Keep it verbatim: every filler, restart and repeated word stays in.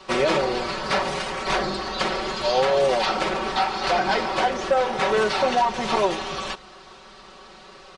Yellow. Oh. I, I still, there's some more people